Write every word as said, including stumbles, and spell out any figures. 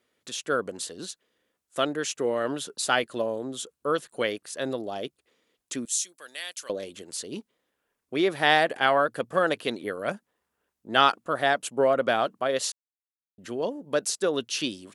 disturbances, thunderstorms, cyclones, earthquakes, and the like, to supernatural agency, we have had our Copernican era, not perhaps brought about by a individual, but still achieved